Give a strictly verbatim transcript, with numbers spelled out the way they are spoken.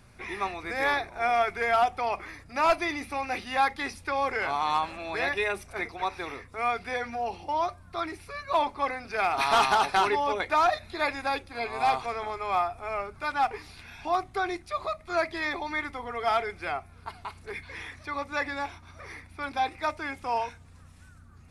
今も出てるの。で、あと、なぜにそんな日焼けしておる。ああ、もう焼けやすくて困っておる。で、もう本当にすぐ怒るんじゃん。ああ、怒りっぽい。もう大嫌いで大嫌いでな、このものは。うん、ただ、本当にちょこっとだけ褒めるところがあるんじゃん。ちょこっとだけな。それ何かというと、